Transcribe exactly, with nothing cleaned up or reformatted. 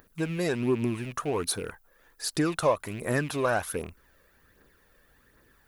The men were moving towards her, still talking and laughing.